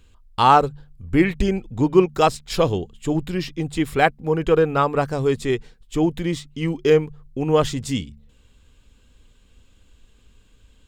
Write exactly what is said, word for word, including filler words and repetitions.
R built in Google কাস্টসহ চৌত্রিশ ইঞ্চি flat মনিটরের নাম রাখা হয়েছে চৌত্রিশ ইউ এম ঊনআশি জি